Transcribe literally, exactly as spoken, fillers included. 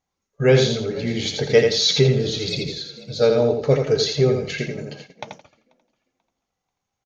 Resin was used against skin diseases as an all-purpose healing treatment.